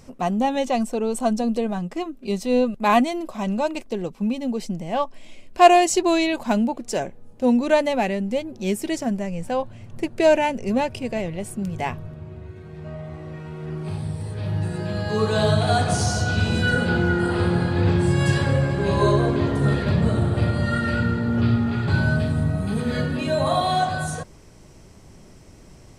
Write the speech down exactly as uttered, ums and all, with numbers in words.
만남의 장소로 선정될 만큼 요즘 많은 관광객들로 붐비는 곳인데요. 팔월 십오일 광복절 동굴안에 마련된 예술의 전당에서 특별한 음악회가 열렸습니다.